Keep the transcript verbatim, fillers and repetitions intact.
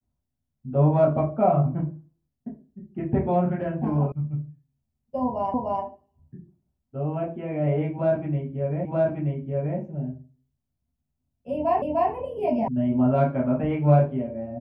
दो बार पक्का? कितने कॉन्फिडेंस से हाँ, बोल। दो बार दो बार दो बार किया गया, एक बार भी नहीं किया गया, एक बार भी नहीं किया गया इसमें। एक बार एक बार भी नहीं किया गया। नहीं, मजाक कर रहा था, एक बार किया गया है।